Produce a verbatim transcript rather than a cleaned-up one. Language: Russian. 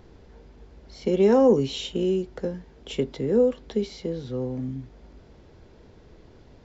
сериал ищейка четвертый сезон